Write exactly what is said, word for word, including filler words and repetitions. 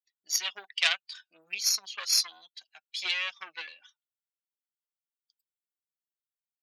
zéro quatre huit cent soixante à Pierre-Revers.